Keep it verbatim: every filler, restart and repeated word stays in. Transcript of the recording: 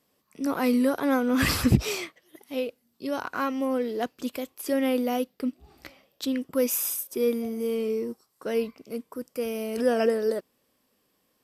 No, allora, no, no, io amo l'applicazione Like cinque Stelle,